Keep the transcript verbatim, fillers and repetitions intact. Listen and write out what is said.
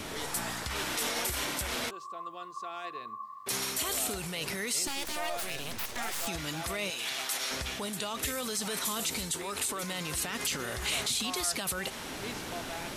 On the one side and pet food makers say their ingredients are human grade. When Doctor Elizabeth Hodgkins worked for a manufacturer, she discovered